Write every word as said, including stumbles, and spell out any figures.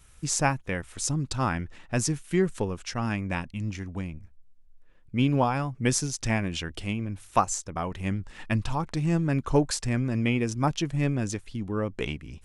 He sat there for some time as if fearful of trying that injured wing. Meanwhile, Missus Tanager came and fussed about him, and talked to him and coaxed him and made as much of him as if he were a baby.